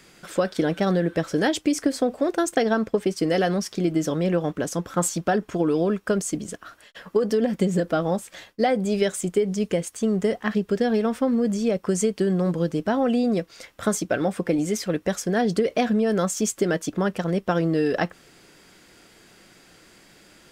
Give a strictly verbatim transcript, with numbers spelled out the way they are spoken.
fois qu'il incarne le personnage, puisque son compte Instagram professionnel annonce qu'il est désormais le remplaçant principal pour le rôle, comme c'est bizarre. Au-delà des apparences, la diversité du casting de Harry Potter et l'enfant maudit a causé de nombreux débats en ligne, principalement focalisés sur le personnage de Hermione, hein, systématiquement incarné par une actrice